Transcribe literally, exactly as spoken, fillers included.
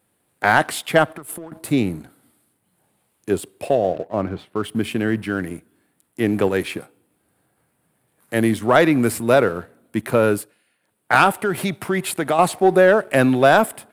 Acts chapter fourteen is Paul on his first missionary journey in Galatia. And he's writing this letter because after he preached the gospel there and left,